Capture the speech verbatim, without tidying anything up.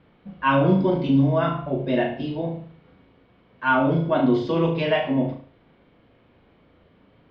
aún continúa operativo, aun cuando solo queda como